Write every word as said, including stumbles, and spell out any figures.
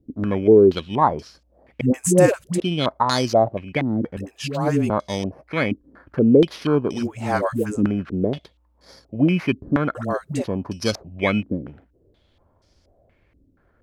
on the worries of life, and instead of taking our eyes off of God and striving our own strength to make sure that we have our physical needs met, we should turn our attention to just one thing.